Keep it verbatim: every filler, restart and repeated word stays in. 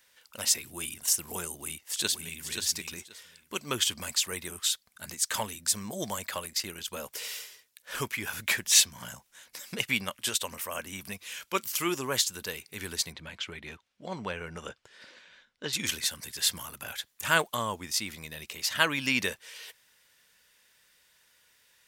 When I say we, it's the royal we, it's just we, me, realistically. Just me, just me. But most of Manx Radios and its colleagues, and all my colleagues here as well. Hope you have a good smile. Maybe not just on a Friday evening, but through the rest of the day, if you're listening to Manx Radio, one way or another. There's usually something to smile about. How are we this evening in any case? Harry Leader.